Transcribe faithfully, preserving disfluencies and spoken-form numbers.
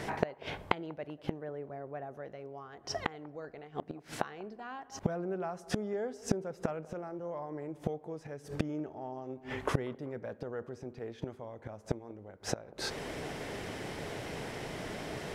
that anybody can really wear whatever they want, and we're going to help you find that. Well, in the last two years since I've started Zalando, our main focus has been on creating a better representation of our customer on the website.